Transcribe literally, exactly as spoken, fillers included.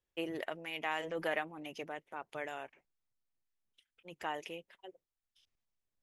तेल में डाल दो, गरम होने के बाद पापड़, और निकाल के खा लो।